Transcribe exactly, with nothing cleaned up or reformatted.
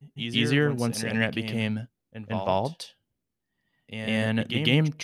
easier once the internet became involved. And the game